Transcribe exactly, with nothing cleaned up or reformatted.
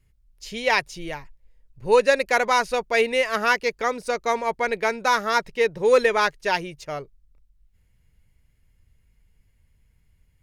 छिया छिया! भोजन करबासँ पहिने अहाँकेँ कमसँ कम अपन गन्दा हाथकेँ धो लेबाक चाही छल।